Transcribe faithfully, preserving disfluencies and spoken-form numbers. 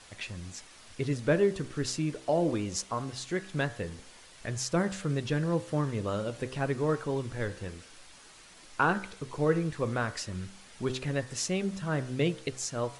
actions, it is better to proceed always on the strict method, and start from the general formula of the categorical imperative. Act according to a maxim which can at the same time make itself